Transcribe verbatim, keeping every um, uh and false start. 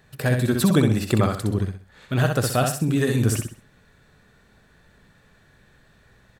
wieder zugänglich gemacht wurde. Man hat das Fasten wieder in das